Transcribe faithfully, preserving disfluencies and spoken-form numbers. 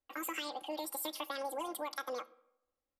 also hire recruiters to search for families willing to work at the mill.